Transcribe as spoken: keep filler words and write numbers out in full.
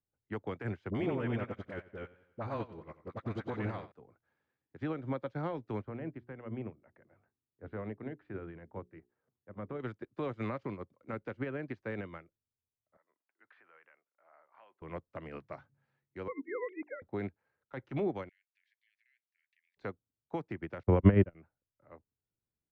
joku on tehnyt sen minulle ja minä otan sen käyttöön ja haltuun, otan sen kodin haltuun. Ja silloin, jos mä otan sen haltuun, se on entistä enemmän minun näköinen. Ja se on niin kuin yksilöllinen koti. Ja mä toivoisin, että tulevaisuuden asunnot näyttäisi vielä entistä enemmän yksilöiden äh, haltuun ottamilta, jolloin ikään kuin kaikki muu voi näyttää. Se koti pitäisi olla meidän